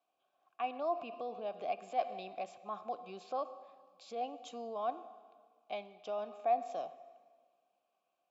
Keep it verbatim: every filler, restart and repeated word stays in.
I know people who have the exact name as Mahmood Yusof, Zeng Shouyin, and John Fraser.